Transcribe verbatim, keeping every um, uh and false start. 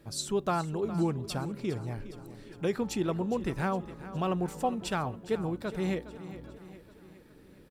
và xua tan nỗi buồn chán khi ở nhà. Đây không chỉ là một môn thể thao mà là một phong trào kết nối các thế hệ.